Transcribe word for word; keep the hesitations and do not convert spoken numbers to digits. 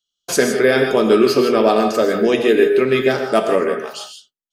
Se emplean cuando el uso de una balanza de muelle electrónica da problemas.